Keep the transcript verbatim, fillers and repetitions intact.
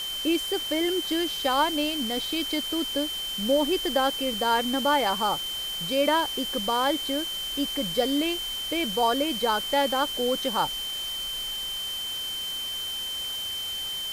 इस फिल्म च शाह ने नशे च धुत मोहित दा किरदार नभाया हा, जेह्ड़ा इकबाल च इक जल्ले ते बौले जागतै दा कोच हा।